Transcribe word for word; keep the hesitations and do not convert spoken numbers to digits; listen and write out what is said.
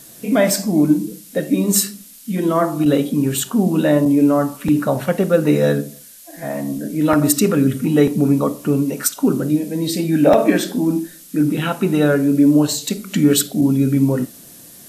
In my school, that means you'll not be liking your school and you'll not feel comfortable there and you'll not be stable. You'll feel like moving out to the next school. But you, when you say you love your school, you'll be happy there, you'll be more stick to your school, you'll be more